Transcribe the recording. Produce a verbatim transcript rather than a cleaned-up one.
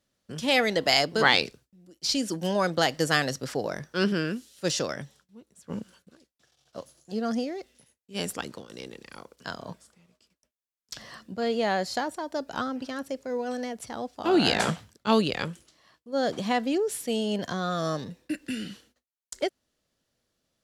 carrying the bag. But right. she's worn black designers before. Mm-hmm. For sure. What is wrong? Oh, you don't hear it? Yeah, it's like going in and out. Oh. But yeah, shouts out to um, Beyonce for rolling that Telfar. Oh yeah. Oh yeah. Look, have you seen um it's